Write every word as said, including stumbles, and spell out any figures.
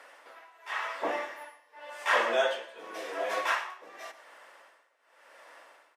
Unnatural to me, man.